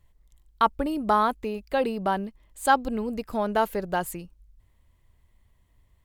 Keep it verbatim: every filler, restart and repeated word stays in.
ਆਪਣੀ ਬਾਂਹ ਤੇ ਘੜੀ ਬੰਨ੍ਹ ਸਭ ਨੂੰ ਦਿਖਾਉਂਦਾ ਫਿਰਦਾ ਸੀ.